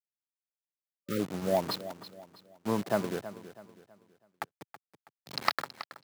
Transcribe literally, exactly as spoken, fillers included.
Not even warm. Room temperature.